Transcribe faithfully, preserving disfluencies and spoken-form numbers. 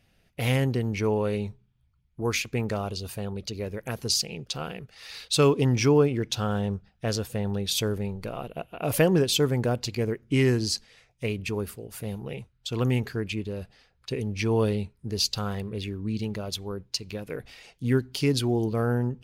and enjoy worshiping God as a family together at the same time. So enjoy your time as a family serving God. A family that's serving God together is a joyful family. So let me encourage you to, to enjoy this time as you're reading God's word together. Your kids will learn